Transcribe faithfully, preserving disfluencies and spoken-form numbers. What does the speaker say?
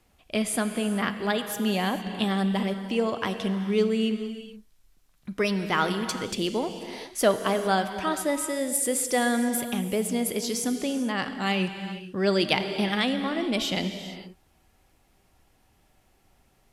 is something that lights me up and that I feel I can really bring value to the table. So I love processes, systems, and business. It's just something that I really get. And I am on a mission